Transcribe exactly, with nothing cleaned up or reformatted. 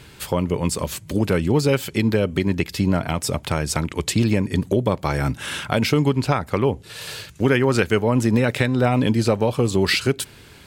freuen wir uns auf Bruder Josef in der Benediktiner Erzabtei Sankt Ottilien in Oberbayern. Einen schönen guten Tag, hallo. Bruder Josef, wir wollen Sie näher kennenlernen in dieser Woche, so Schritt